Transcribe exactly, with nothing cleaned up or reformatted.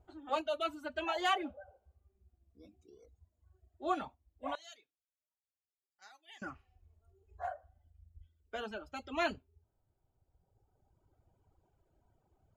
¿Cuántos vasos se toma diario? Uno. Uno diario. Ah, bueno. Pero se lo está tomando.